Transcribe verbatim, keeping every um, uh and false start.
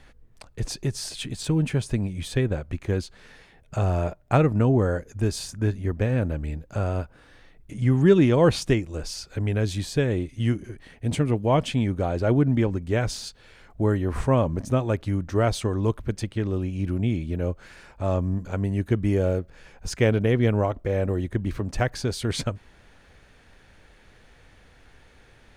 It's it's it's so interesting that you say that, because uh, out of nowhere, this the, your band, I mean, uh, you really are stateless. I mean, as you say, you in terms of watching you guys, I wouldn't be able to guess where you're from. It's not like you dress or look particularly Iruni, you know. Um, I mean, you could be a, a Scandinavian rock band, or you could be from Texas or something.